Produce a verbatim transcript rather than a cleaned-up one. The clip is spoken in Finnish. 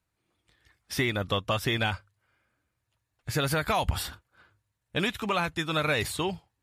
siinä, tota, siinä siellä, siellä kaupassa. Ja nyt kun me lähdettiin tuonne reissuun,